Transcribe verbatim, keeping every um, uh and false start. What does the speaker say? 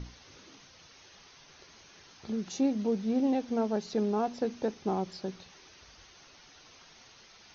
включить будильник на восемнадцать пятнадцать